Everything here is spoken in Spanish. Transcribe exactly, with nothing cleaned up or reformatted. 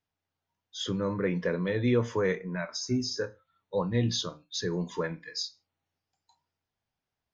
Su nombre intermedio fue Narcisse o Nelson según fuentes.